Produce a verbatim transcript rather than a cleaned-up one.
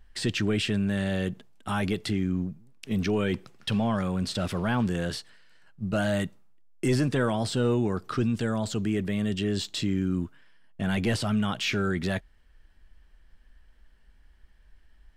situation that I get to enjoy tomorrow and stuff around this. But isn't there also, or couldn't there also be advantages to, and I guess I'm not sure exactly